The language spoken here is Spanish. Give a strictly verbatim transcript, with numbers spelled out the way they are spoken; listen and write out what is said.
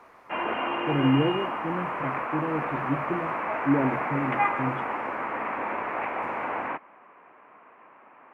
Pero luego una fractura de clavícula lo alejó de las canchas.